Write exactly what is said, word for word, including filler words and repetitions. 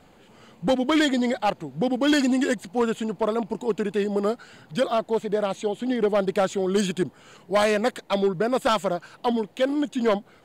boobu ba léegi ñu ngi artu boobu ba léegi ñu ngi exposer suñu problème pour que autorités yi mën a jël en considération suñuy revendication légitime waaye nag amul benn saafara amul kenn ci ñoom